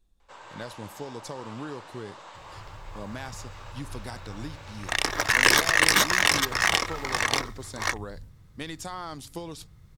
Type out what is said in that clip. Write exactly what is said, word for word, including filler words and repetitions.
And that's when Fuller told him real quick, well, Master, you forgot the leap year. When they added leap year, Fuller was one hundred percent correct. Many times, Fuller's